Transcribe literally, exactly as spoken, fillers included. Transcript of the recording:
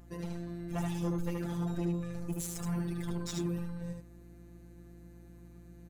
But I hope they all think it's time to come to it.